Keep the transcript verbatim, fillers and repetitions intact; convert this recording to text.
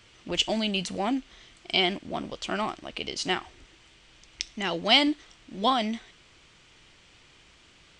which only needs one, and one will turn on like it is now. Now when one